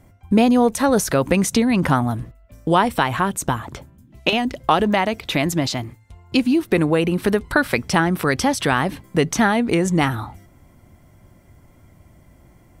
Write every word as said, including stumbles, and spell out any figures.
manual telescoping steering column, Wi-Fi hotspot, and automatic transmission. If you've been waiting for the perfect time for a test drive, the time is now.